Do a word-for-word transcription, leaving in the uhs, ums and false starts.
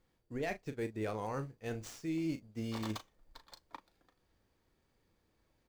reactivate the alarm and see the